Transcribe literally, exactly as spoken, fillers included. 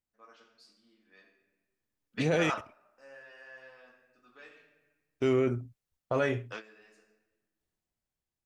Agora já consegui ver. Vem E aí, cá, é, tudo bem? tudo? Fala aí. Ah, beleza.